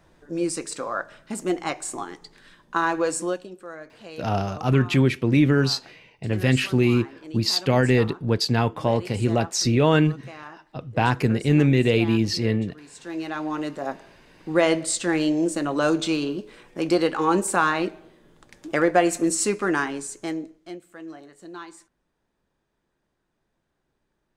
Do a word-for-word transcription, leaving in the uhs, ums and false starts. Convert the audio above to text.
music store has been excellent. I was looking for a K uh, other Jewish believers, and eventually we started what's now called Kehilat Zion uh, back in the in the mid eighties. In string it, I wanted the red strings and a low G. They did it on site. Everybody's been super nice and and friendly, and it's a nice